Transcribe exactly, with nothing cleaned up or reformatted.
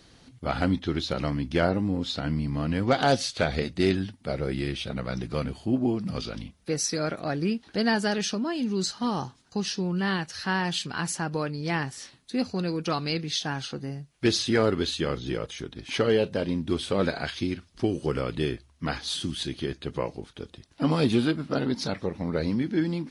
و همینطور سلام گرم و صمیمانه و از ته دل برای شنوندگان خوب و نازنین. بسیار عالی. به نظر شما این روزها خشونت، خشم، عصبانیت توی خونه و جامعه بیشتر شده؟ بسیار بسیار زیاد شده. شاید در این دو سال اخیر فوق‌العاده محسوسه که اتفاق افتاده. اما اجازه بفرمایید سرکار خانم رحیمی ببینیم